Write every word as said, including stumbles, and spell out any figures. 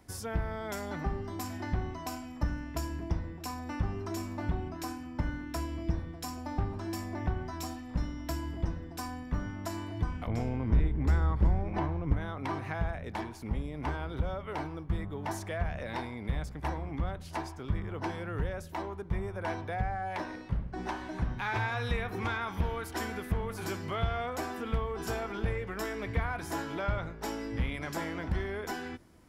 sun. I wanna make my home on a mountain high, just me and my lover in the big old sky. I ain't asking for much, just a little bit of rest for the day that I die. I lift my voice to the forces above, the lords of labor and the goddess of love. Ain't I been a good